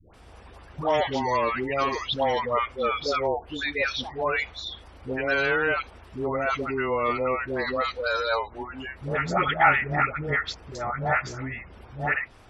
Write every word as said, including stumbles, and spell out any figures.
Crossfire, you know, small about uh, several C D S complaints in that area. You would have to do uh, another thing about that, wouldn't you? There's other guys who have the fixed, you know, and that's the medic.